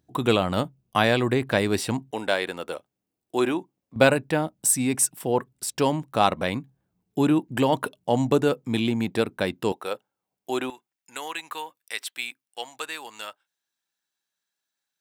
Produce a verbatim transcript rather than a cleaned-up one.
തോക്കുകളാണ് അയാളുടെ കൈവശം ഉണ്ടായിരുന്നത്, ഒരു ബെറെറ്റ സിഎക്സ് ഫോർ സ്റ്റോം കാർബൈൻ, ഒരു ഗ്ലോക്ക് ഒമ്പത് മില്ലിമീറ്റർ കൈത്തോക്ക്, ഒരു നോറിങ്കോ എച്ച്പി ഒമ്പത് ഒന്ന്